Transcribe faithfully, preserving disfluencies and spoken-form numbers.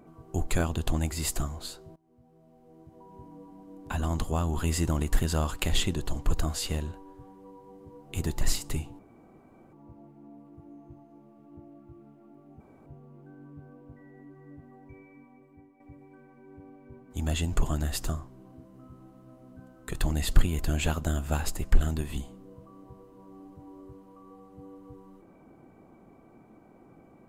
au cœur de ton existence, à l'endroit où résident les trésors cachés de ton potentiel et de ta cité. Imagine pour un instant que ton esprit est un jardin vaste et plein de vie.